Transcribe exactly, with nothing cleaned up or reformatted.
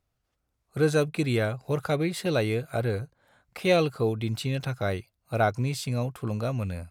रोजाबगिरिया हरखाबै सोलायो आरो ख्यालखौ दिन्थिनो थाखाय रागनि सिङाव थुलुंगा मोनो।